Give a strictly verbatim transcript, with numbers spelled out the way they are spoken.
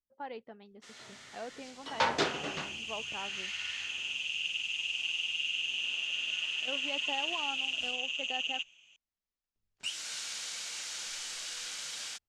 parei também de assistir. Aí eu tenho vontade de voltar a ver. Eu vi até o ano, eu cheguei até a